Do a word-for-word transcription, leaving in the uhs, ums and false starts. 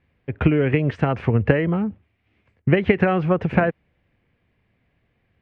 De kleur ring staat voor een thema. Weet jij trouwens wat de vijf...